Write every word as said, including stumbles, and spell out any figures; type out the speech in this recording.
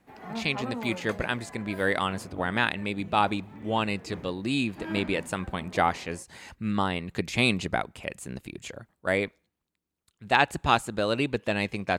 change in the future, but I'm just going to be very honest with where I'm at. And maybe Bobby wanted to believe that maybe at some point Josh's mind could change about kids in the future, right? That's a possibility, but then I think that's